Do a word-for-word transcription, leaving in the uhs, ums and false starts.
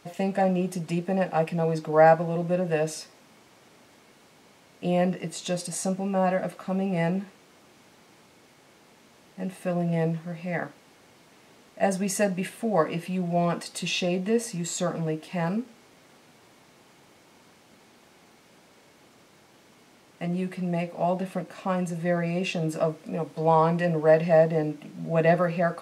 I think I need to deepen it, I can always grab a little bit of this. And it's just a simple matter of coming in and filling in her hair. As we said before, if you want to shade this, you certainly can. And you can make all different kinds of variations of, you know, blonde and redhead and whatever hair